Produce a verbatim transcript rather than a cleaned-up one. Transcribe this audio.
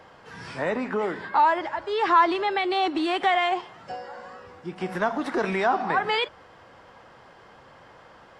Very good. और अभी हाल ही में मैंने बीए करा है। ये कितना कुछ कर लिया आपने। और मेरी